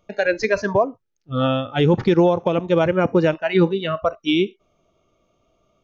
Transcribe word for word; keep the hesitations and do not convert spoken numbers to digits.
Currency का symbol. I hope कि रो और कॉलम के बारे में आपको जानकारी होगी। यहाँ पर ए